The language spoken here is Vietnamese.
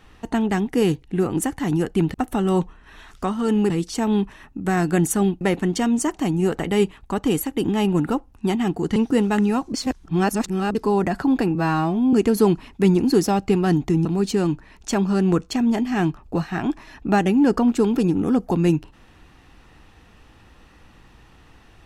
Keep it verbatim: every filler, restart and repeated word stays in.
tăng đáng kể lượng rác thải nhựa tìm thấy Buffalo. Có hơn mười trong và gần sông, bảy phần trăm rác thải nhựa tại đây có thể xác định ngay nguồn gốc, nhãn hàng cụ thể. Chính quyền bang New York đã không cảnh báo người tiêu dùng về những rủi ro tiềm ẩn từ môi trường trong hơn một trăm nhãn hàng của hãng và đánh lừa công chúng về những nỗ lực của mình